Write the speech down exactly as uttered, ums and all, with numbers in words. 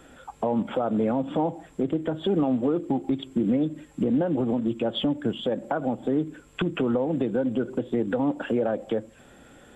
Hommes, femmes et enfants étaient assez nombreux pour exprimer les mêmes revendications que celles avancées tout au long des vingt-deux précédents Hirak.